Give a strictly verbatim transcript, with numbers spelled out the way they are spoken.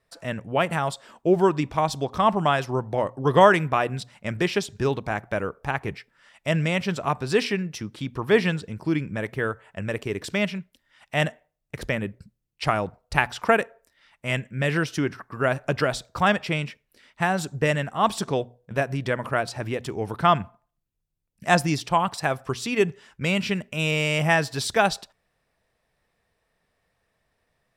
and White House over the possible compromise re- regarding Biden's ambitious Build Back Better package, and Manchin's opposition to key provisions, including Medicare and Medicaid expansion, and expanded child tax credit, and measures to ad- address climate change, has been an obstacle that the Democrats have yet to overcome. As these talks have proceeded, Manchin has discussed